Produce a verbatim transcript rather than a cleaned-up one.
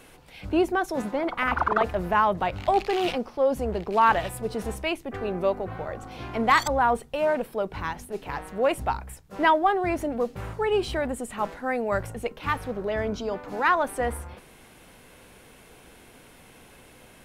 These muscles then act like a valve by opening and closing the glottis, which is the space between vocal cords, and that allows air to flow past the cat's voice box. Now, one reason we're pretty sure this is how purring works is that cats with laryngeal paralysis